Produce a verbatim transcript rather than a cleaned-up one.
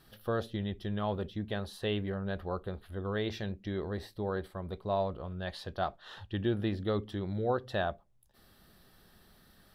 First, you need to know that you can save your network configuration to restore it from the cloud on next setup. To do this, go to More tab,